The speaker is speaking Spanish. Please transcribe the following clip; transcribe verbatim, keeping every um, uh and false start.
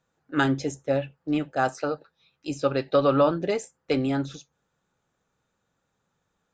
Manchester, Newcastle y sobre todo Londres tenían sus